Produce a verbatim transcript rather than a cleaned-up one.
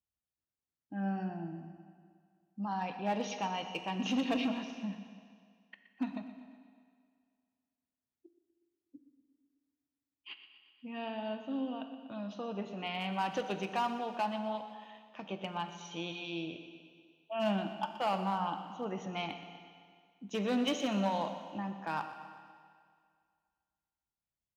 うん。まあ、やるしかないって感じであります。いやー、そう、うん、そうですね。まあ、ちょっと時間もお金もかけてますし、うん、あとはまあ、そうですね。自分自身もなんか、